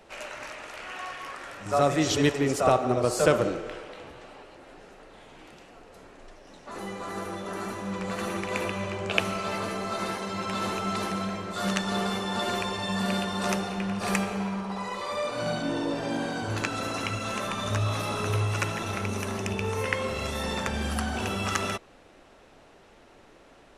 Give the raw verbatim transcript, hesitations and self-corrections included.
Zazie Schmidlin, start number seven.